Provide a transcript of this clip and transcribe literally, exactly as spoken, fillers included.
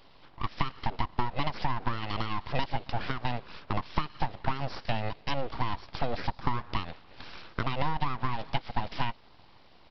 affected that they're also then in our pleasant to having an effective brain stem in-class to support them. And I know they're very difficult to